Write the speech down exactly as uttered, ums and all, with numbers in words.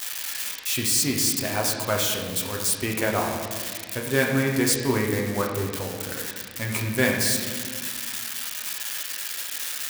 She ceased to ask questions or to speak at all, evidently disbelieving what they told her, and convinced